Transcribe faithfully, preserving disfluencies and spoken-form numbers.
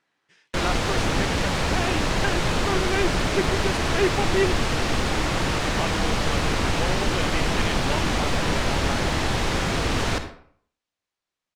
The last person came and said, hey, hey, go to me, you can just pay for me. Unfortunately, all the